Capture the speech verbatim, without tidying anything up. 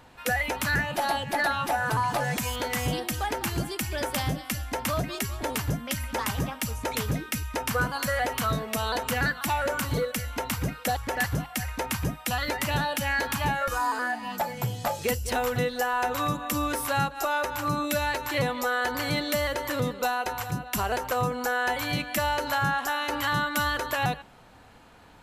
छौड़ी लाऊ कुसा पपुआ के मानी ले तू बात हर तो नाई कला हंगामा तक